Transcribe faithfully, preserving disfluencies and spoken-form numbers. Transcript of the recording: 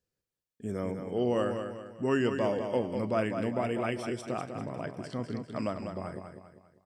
You know, or worry about, oh, nobody nobody likes your stock. I'm not like this company. I'm not going to buy it.